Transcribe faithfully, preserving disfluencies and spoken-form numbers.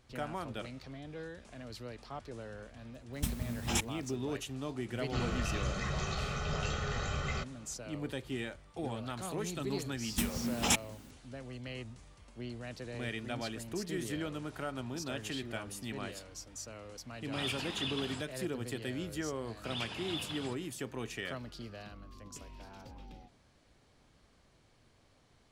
Commander. Wing Commander, and it was really popular, and Wing Commander had lots of, было очень много игрового видео. И мы такие, о, нам срочно нужно видео. Мы арендовали студию с зеленым экраном и начали там снимать. И моей задачей было редактировать это видео, хромакеить его и все прочее.